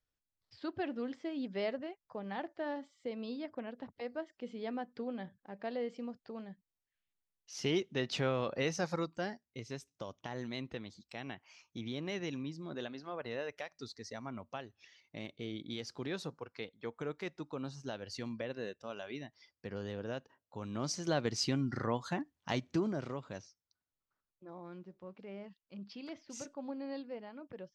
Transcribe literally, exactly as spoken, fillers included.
Súper dulce y verde, con hartas semillas, con hartas pepas, que se llama tuna. Acá le decimos tuna. Sí, de hecho, esa fruta, esa es totalmente mexicana y viene del mismo, de la misma variedad de cactus que se llama nopal. Eh, eh, y es curioso porque yo creo que tú conoces la versión verde de toda la vida, pero de verdad, ¿conoces la versión roja? Hay tunas rojas. No, no te puedo creer. En Chile es súper común en el verano, pero